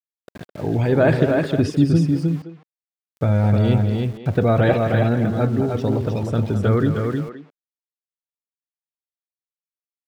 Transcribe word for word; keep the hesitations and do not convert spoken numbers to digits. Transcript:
وهيبقى اخر اخر السيزون، فيعني ايه هتبقى رايحه يعني من قبله ان شاء الله تبقى سنه الدوري.